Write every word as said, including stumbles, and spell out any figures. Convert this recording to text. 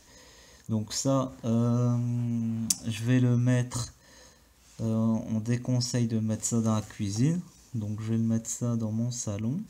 Donc ça, euh, je vais le mettre, euh, on déconseille de mettre ça dans la cuisine, donc je vais le mettre ça dans mon salon.